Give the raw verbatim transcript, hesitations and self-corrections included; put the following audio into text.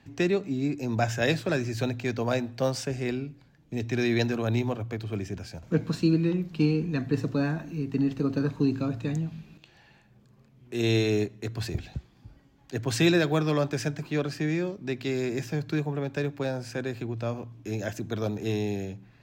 ministerio y en base a eso las decisiones que toma entonces el Ministerio de Vivienda y Urbanismo respecto a su licitación. ¿Es posible que la empresa pueda eh, tener este contrato adjudicado este año? Eh, es posible. Es posible, de acuerdo a los antecedentes que yo he recibido, de que esos estudios complementarios puedan ser ejecutados, eh, perdón, eh,